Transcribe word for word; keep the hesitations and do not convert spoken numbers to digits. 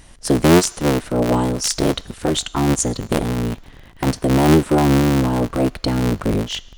So these three for a while stayed the first onset of the enemy, and the men of Rome meanwhile break down the bridge.